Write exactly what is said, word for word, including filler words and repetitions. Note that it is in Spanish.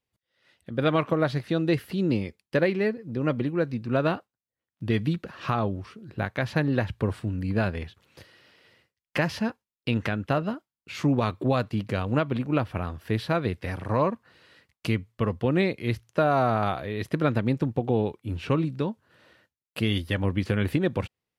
Empezamos con la sección de cine, tráiler de una película titulada The Deep House, la casa en las profundidades. Casa encantada subacuática, una película francesa de terror que propone esta, este planteamiento un poco insólito que ya hemos visto en el cine por